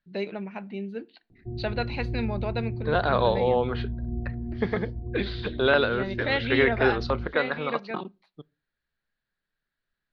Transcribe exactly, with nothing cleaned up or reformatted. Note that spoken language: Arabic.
بتضايقوا لما حد ينزل؟ عشان بدأت احس ان الموضوع ده من كل لا هو هو الاسكندرانية. مش لا لا، بس يعني يعني كفاية مش فكرة غيرة كده، بقى، بس هو الفكرة كفاية ان احنا غيرة اصلا بجد.